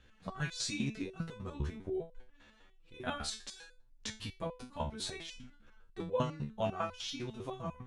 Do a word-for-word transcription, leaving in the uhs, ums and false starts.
I see the other Molding-Warp?" he asked, to keep up the conversation. "The one on our shield of arms."